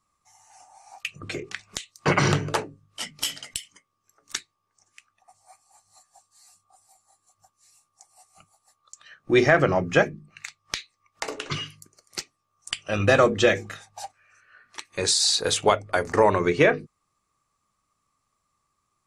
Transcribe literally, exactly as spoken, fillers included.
Okay. We have an object, and that object is, is what I've drawn over here.